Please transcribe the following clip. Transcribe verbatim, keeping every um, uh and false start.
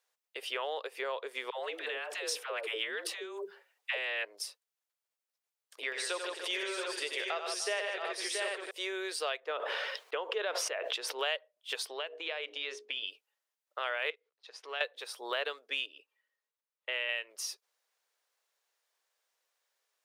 if you if you if you've only been at this for like a year or two, and you're, you're so, so confused, confused and you're upset because you're so confused, like don't don't get upset. Just let just let the ideas be. All right, just let just let them be, and